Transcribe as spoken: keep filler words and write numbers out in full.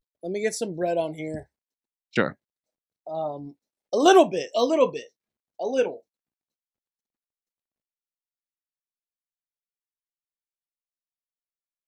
Let me get some bread on here. Sure. Um, a little bit, a little bit, a little.